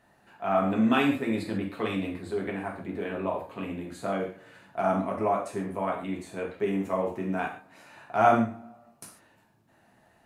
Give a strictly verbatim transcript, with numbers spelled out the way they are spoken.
Um, the main thing is going to be cleaning, because we're going to have to be doing a lot of cleaning. So um, I'd like to invite you to be involved in that. Um,